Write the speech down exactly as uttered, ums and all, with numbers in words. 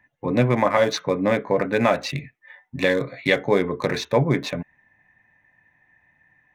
Вони вимагають складної координації, для якої використовуються